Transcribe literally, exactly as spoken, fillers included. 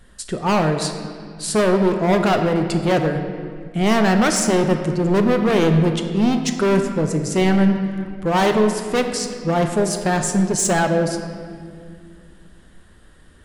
to ours, so we all got ready together, and I must say that the deliberate way in which each girth was examined, bridles fixed, rifles fastened to saddles,